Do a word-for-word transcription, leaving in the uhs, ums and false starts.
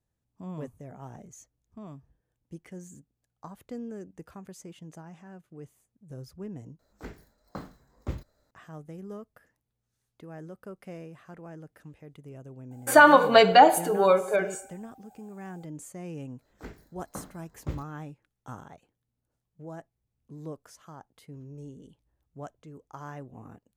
hmm. with their eyes. Hmm. Because often the, the conversations I have with those women, how they look, do I look okay? How do I look compared to the other women? Some of my best they're workers. Say, they're not looking around and saying, what strikes my eye? What looks hot to me? What do I want?